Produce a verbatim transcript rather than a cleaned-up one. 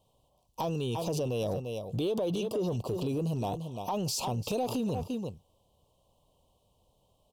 आंनि खाजानायाव बेबायदि गोहोम खोख्लैगोन होनना आं सानफेराखैमोन।